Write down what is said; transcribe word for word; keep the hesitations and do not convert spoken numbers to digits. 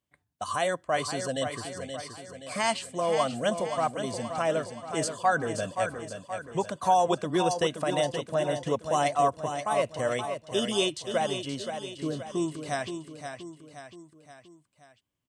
The higher prices and interest rates, cash flow on rental properties in Tyler is harder than ever. Book a call with the Real Estate Financial Planners to apply our proprietary eighty-eight strategies to improve cash.